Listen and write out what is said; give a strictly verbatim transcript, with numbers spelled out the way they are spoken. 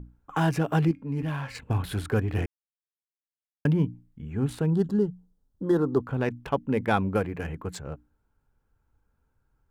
आज अलिक निराश महसुस गरिरहेको अनि यो सङ्गीतले मेरो दुःखलाई थप्ने काम गरिरहेको छ।